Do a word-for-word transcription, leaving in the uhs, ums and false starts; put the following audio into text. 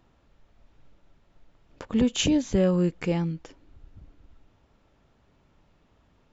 включи зе уикенд